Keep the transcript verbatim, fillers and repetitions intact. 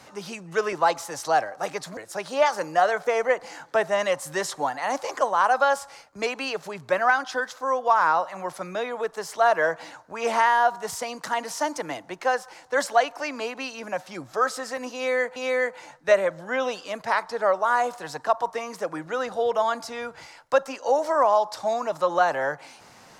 he really likes this letter. Like it's it's like he has another favorite, but then it's this one. And I think a lot of us, maybe if we've been around church for a while and we're familiar with this letter, we have the same kind of sentiment, because there's likely maybe even a few verses in here, here that have really impacted our life. There's a couple things that we really hold on to, but the overall tone of the letter